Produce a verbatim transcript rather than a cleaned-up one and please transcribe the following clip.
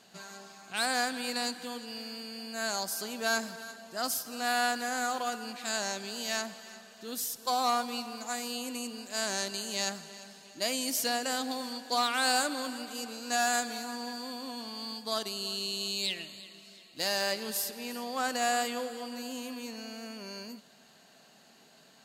عاملة ناصبة تصلى نارا حامية تسقى من عين آنية ليس لهم طعام إلا من ضريع لا يسمن ولا يغني من